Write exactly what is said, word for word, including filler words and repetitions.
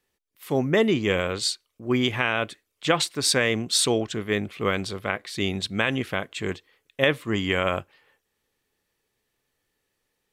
For many years, we had just the same sort of influenza vaccines manufactured every year.